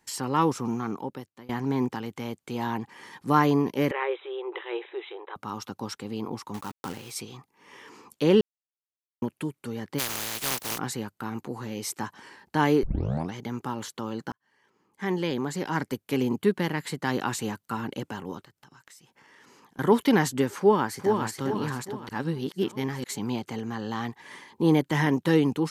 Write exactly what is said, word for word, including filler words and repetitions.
lausunnan opettajan mentaliteettiaan vain eräisiin Dreyfusin tapausta koskeviin uskonkappaleisiin. Ellei ollut tuttuja teoja jonkun asiakkaan puheista tai lehden palstoilta, hän leimasi artikkelin typeräksi tai asiakkaan epäluotettavaksi. Ruhtinas de Foix sitä vastoin ihastui rävyhikinenäksi mietelmällään, niin että hän töin